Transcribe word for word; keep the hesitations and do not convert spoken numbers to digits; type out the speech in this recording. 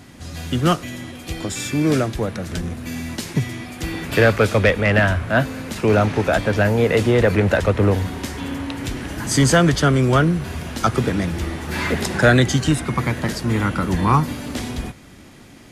If not, kau suruh lampu atas langit. Kenapa kau Batman lah? Ha? Suruh lampu kat atas langit aja dah boleh minta kau tolong. Since I'm the charming one, aku Batman. Kerana Cici suka pakai tights merah kat rumah,